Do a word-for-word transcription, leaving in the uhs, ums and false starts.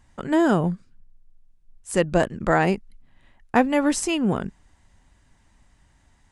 "No," said Button-Bright. "I've never seen one."